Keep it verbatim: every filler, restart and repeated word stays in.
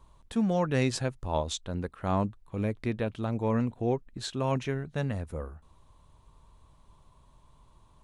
Two more days have passed, and the crowd collected at Llangorren Court is larger than ever.